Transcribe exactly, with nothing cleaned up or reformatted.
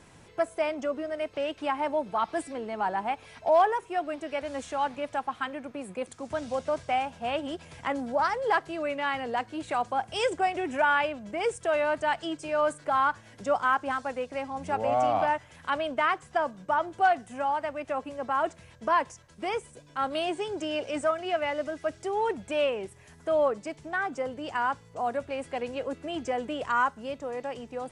Percent जो भी उन्होंने पे किया है वो वापस मिलने वाला है। All of you are going to get in a short gift of a hundred rupees gift coupon, वो तो तय है ही। And one lucky winner and a lucky shopper is going to drive this Toyota Etios car जो आप यहां पर देख रहे हैं होम शॉप एटीन पर। I mean that's the bumper draw that we are talking about, but this amazing deal is only available for two days. तो जितना जल्दी आप ऑर्डर प्लेस करेंगे उतनी जल्दी आप ये टोयोटा इटियोस